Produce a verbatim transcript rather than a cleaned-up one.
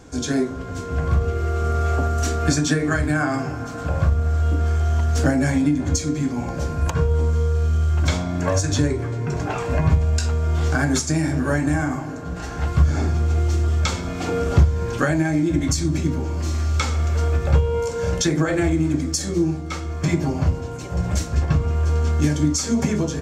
Is it Jake? Is it Jake right now? Right now you need to be two people. Is it Jake? I understand, but right now, right now you need to be two people. Jake, right now you need to be two people. You have to be two people, Jake.